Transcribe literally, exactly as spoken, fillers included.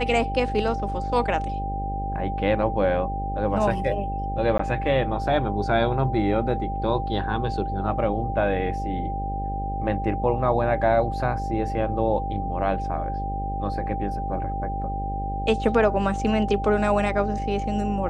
crees que filósofo Sócrates? Ay, que no puedo. Lo que No, pasa es que, hombre. lo que pasa es que, no sé, me puse a ver unos videos de TikTok y ajá, me surgió una pregunta de si mentir por una buena causa sigue siendo inmoral, ¿sabes? No sé qué piensas tú al respecto. Hecho, pero como así mentir por una buena causa sigue siendo inmoral.